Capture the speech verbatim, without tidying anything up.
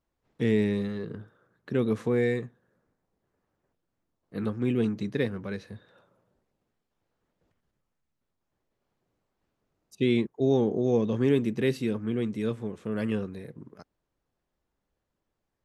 Eh, Creo que fue en dos mil veintitrés, me parece. Sí, hubo, hubo dos mil veintitrés y dos mil veintidós fue, fue un año donde